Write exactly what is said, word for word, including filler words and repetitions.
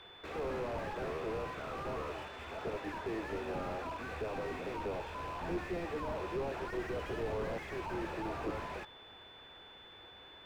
So, uh, that's the rest of the going to be staging uh, eastbound by the same bell. New change in that. Would you like to move up to the O R L two three two?